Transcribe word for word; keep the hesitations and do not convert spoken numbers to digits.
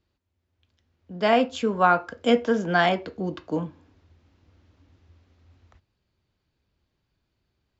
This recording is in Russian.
дай чувак это знает утку